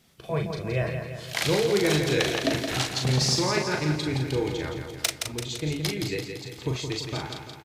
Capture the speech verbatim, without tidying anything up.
point on the end. So what we're going to do, we're going to slide that in between the door jamb, and we're just going to use it to push this back.